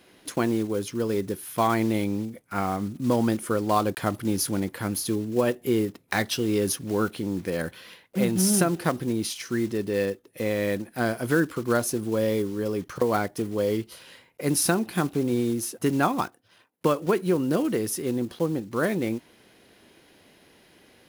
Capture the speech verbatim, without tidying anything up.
twenty was really a defining um, moment for a lot of companies when it comes to what it actually is working there. And mm-hmm. some companies treated it in a, a very progressive way, really proactive way. And some companies did not. But what you'll notice in employment branding,